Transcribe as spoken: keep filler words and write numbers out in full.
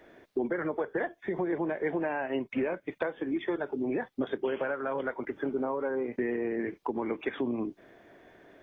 Bomberos no puede esperar, sí, es una es una entidad que está al servicio de la comunidad. No se puede parar la, la construcción de una obra de, de como lo que es un